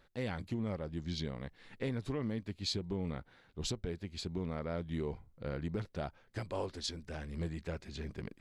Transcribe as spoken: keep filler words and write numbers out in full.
è anche una radiovisione. E naturalmente chi si abbona, lo sapete, chi si abbona a Radio eh, Libertà campa oltre cent'anni. Meditate, gente, meditate.